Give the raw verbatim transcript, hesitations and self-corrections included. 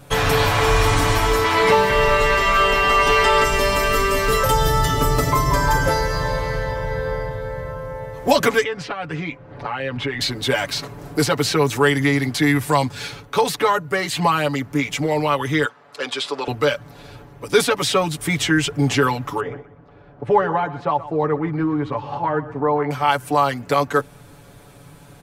Welcome to Inside the Heat. I am Jason Jackson. This episode's radiating to you from Coast Guard Base Miami Beach. More on why we're here in just a little bit. But this episode features Gerald Green. Before he arrived in South Florida, we knew he was a hard-throwing, high-flying dunker.